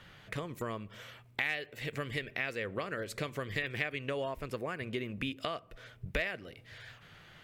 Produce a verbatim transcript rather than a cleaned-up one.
come from as, from him as a runner. It's come from him having no offensive line and getting beat up badly.